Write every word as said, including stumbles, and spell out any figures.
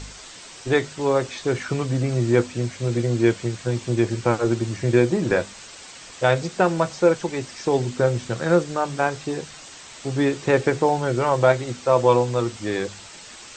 direkt olarak işte şunu birinci yapayım, şunu birinci yapayım, şunu ikinci yapayım tarzı bir düşünce değil de yani cidden maçlara çok etkisi olduklarını düşünüyorum. En azından belki bu bir T F F olmayabilir ama belki iddia baronları diye